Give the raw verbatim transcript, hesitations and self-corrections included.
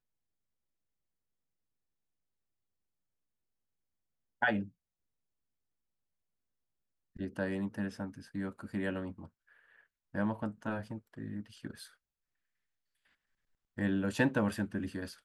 Ay, sí, está bien interesante eso. Yo escogería lo mismo. Veamos cuánta gente eligió eso. El ochenta por ciento eligió eso.